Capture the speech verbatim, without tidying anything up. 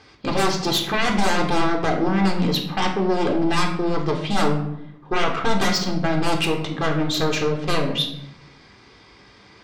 It has destroyed the idea that learning is properly a monopoly of the few, who are predestined by nature to govern social affairs.